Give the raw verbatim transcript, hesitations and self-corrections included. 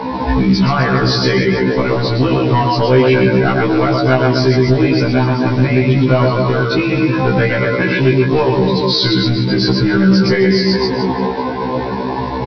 The entire state, but it was little consolation after the West Valley City Police announced in May two thousand thirteen that they had officially closed Susan's disappearance case.